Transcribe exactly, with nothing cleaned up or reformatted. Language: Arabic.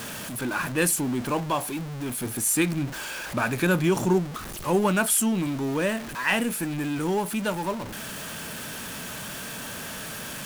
في الاحداث وبيتربع في ايد في, في السجن، بعد كده بيخرج هو نفسه من جواه عارف ان اللي هو فيه ده غلط.